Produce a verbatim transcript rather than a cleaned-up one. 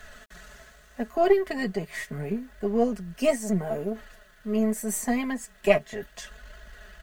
According to the dictionary, the word gizmo means the same as gadget.